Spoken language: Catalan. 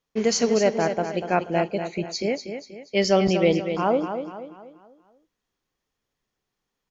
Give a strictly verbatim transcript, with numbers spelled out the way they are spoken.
El nivell de seguretat aplicable a aquest fitxer és el nivell alt